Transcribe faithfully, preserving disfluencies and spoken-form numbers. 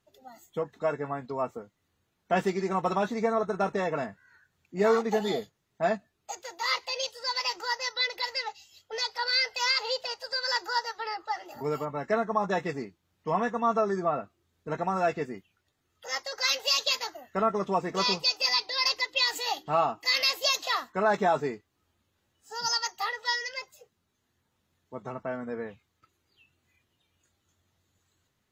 चुप करके मान तू बस पैसे की दिखना बदमाशी दिखाने वाला तेरे डरते आया खड़ा है ये वो दिखानी है हैं तो डरते नहीं तू तो मेरे गोदे बंद कर दे उन्हें कमाते आ रही थे तू तो वाला गोदे बंद पर गोदे बंद कहना कमाते आके थी तू हमें कमाता वाली दीवार तेरा कमाते आके थी तू कौन से आके था कहना क्लच वासे क्लच तेरा डोरे का प्यासे हां कहना से क्या करा क्या से सो वाला धड़ पे में वो धड़ पे में देवे